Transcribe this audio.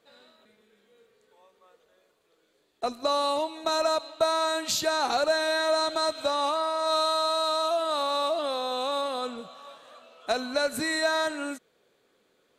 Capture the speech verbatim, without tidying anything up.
اللهم رب شهر رمضان الذي